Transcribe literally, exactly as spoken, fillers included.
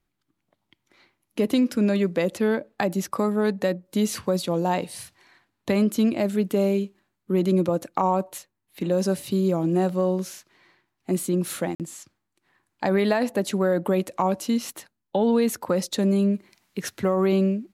Getting to know you better, I discovered that this was your life. Painting every day, reading about art, philosophy or novels, and seeing friends. I realized that you were a great artist, always questioning, exploring,